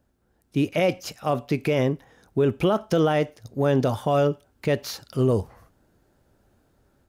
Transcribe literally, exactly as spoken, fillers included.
The edge of the can will block the light when the oil gets low.